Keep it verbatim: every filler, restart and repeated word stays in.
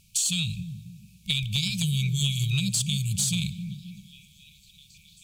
Sun, at gathering where I have not scattered sun.